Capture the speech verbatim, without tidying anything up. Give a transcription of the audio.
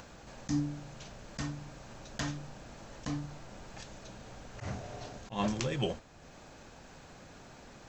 on the label.